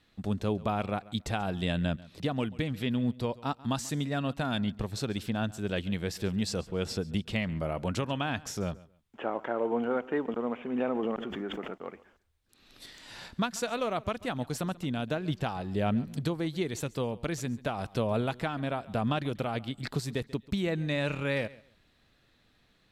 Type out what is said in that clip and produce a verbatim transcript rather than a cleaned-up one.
punto u barra Italian. Diamo il benvenuto a Massimiliano Tani, professore di finanza della University of New South Wales di Canberra. Buongiorno Max. Ciao Carlo, buongiorno a te, buongiorno Massimiliano, buongiorno a tutti gli ascoltatori. Max, allora partiamo questa mattina dall'Italia, dove ieri è stato presentato alla Camera da Mario Draghi il cosiddetto P N R R.